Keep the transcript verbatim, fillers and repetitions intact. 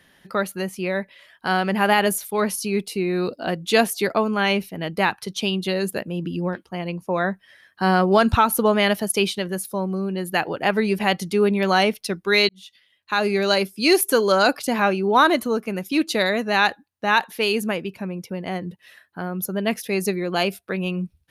the course of this year, um, and how that has forced you to adjust your own life and adapt to changes that maybe you weren't planning for. Uh, one possible manifestation of this full moon is that whatever you've had to do in your life to bridge how your life used to look to how you want it to look in the future, that that phase might be coming to an end. Um, so the next phase of your life, bringing